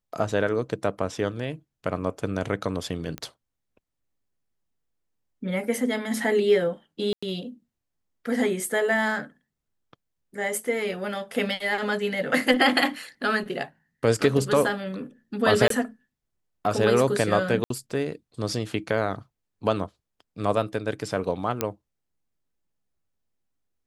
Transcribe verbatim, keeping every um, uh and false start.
Hacer algo que te apasione, pero no tener reconocimiento. Mira que esa ya me ha salido y pues ahí está la, la este, bueno, que me da más dinero. No, mentira. Pues es que Porque pues justo también vuelve hacer, esa como hacer algo que no te discusión. guste no significa, bueno, no da a entender que es algo malo.